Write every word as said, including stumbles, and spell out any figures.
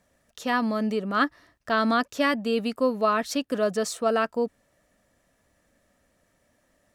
कामाख्या मन्दिरमा कामाख्या देवीको वार्षिक रजस्वलाको